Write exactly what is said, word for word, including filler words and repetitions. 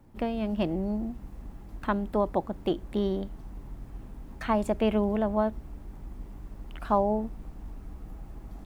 ก็ยังเห็นทำตัวปกติดีใครจะไปรู้แล้วว่าเขา